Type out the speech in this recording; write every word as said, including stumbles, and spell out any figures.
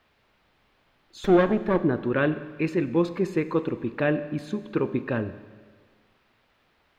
Su hábitat natural es el bosque seco tropical y subtropical.